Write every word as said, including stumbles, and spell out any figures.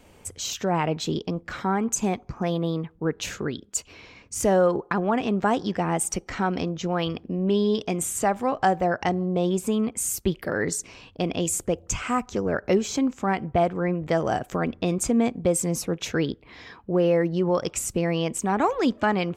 strategy and content planning retreat. So I want to invite you guys to come and join me and several other amazing speakers in a spectacular oceanfront bedroom villa for an intimate business retreat where you will experience not only fun and